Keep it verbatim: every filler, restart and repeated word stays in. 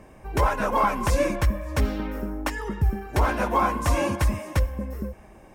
One one G, one one G.